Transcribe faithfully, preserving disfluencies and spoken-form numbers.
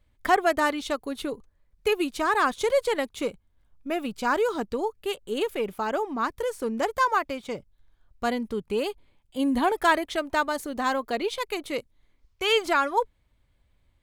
ખર વધારી શકું છું, તે વિચાર આશ્ચર્યજનક છે. મેં વિચાર્યું હતું કે એ ફેરફારો માત્ર સુંદરતા માટે છે, પરંતુ તે ઇંધણ કાર્યક્ષમતામાં સુધારો કરી શકે છે, તે જાણવું